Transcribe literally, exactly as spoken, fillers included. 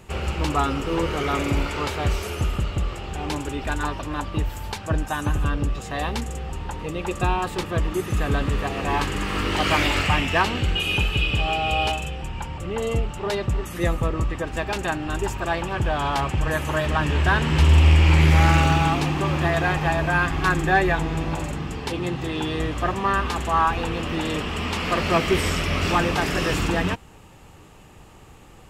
membantu dalam proses uh, memberikan alternatif perencanaan desain. Ini kita survei dulu di jalan di daerah Padang Panjang. Uh, ini proyek yang baru dikerjakan dan nanti setelah ini ada proyek-proyek lanjutan uh, untuk daerah-daerah Anda yang ingin dipermak apa ingin diperbagus kualitas pedestriannya.